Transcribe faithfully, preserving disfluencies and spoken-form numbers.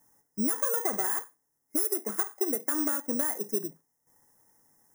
nafa nafa ba heedi ko hakkunde Tambacounda e Kédougou